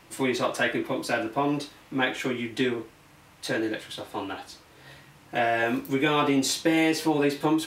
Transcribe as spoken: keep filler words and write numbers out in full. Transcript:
before you start taking pumps out of the pond, make sure you do turn the electrics off on that. Um, regarding spares for all these pumps,